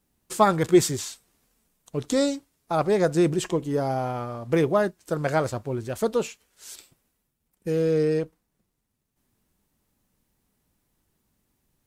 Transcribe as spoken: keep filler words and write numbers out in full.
Fang επίσης, οκ. Okay. Αλλά πήγα για Τζέι Briscoe και για Bray Wyatt ήταν μεγάλες απώλειες για φέτος. Ε,